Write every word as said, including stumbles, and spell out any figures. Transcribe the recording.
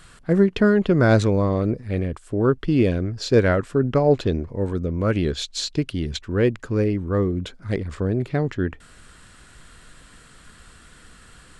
I return to Massillon, and at four p m set out for Dalton over the muddiest, stickiest red clay roads I ever encountered.